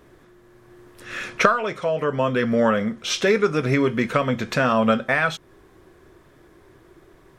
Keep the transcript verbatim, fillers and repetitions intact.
Charlie called her Monday morning, stated that he would be coming to town, and asked